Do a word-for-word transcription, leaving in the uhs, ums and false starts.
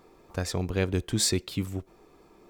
bref, de tout ce qui vous